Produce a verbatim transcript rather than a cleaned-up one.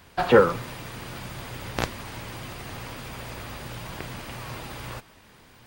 Faster.